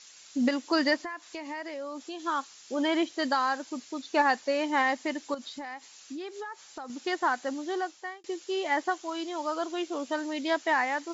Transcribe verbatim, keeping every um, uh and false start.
बिल्कुल, जैसे आप कह रहे हो कि हाँ, उन्हें रिश्तेदार कुछ-कुछ कहते हैं, फिर कुछ है। ये बात सबके साथ है मुझे लगता है, क्योंकि ऐसा कोई नहीं होगा, अगर कोई सोशल मीडिया पे आया तो